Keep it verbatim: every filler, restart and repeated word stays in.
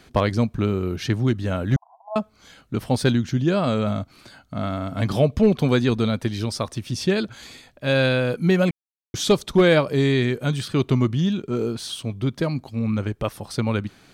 Par exemple, chez vous, eh bien, Luc Julia, le français Luc Julia, un, un, un grand ponte, on va dire, de l'intelligence artificielle. Euh, mais malgré tout, software et industrie automobile euh, ce sont deux termes qu'on n'avait pas forcément l'habitude